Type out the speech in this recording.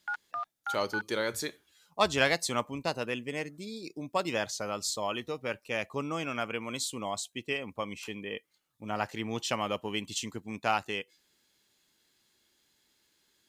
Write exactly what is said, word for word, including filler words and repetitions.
Ciao a tutti ragazzi. Oggi ragazzi è una puntata del venerdì un po' diversa dal solito perché con noi non avremo nessun ospite, un po' mi scende una lacrimuccia, ma dopo venticinque puntate